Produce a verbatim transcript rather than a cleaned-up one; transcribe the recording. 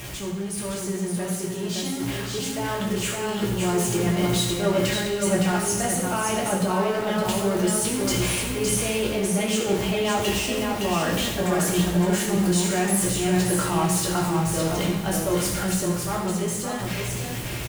Natural Resources Investigation, which found the tree was damaged. Though attorneys have not specified a dollar amount for the suit, they say an eventual payout should not large, addressing emotional distress and the cost of rebuilding. A spokesperson from Vista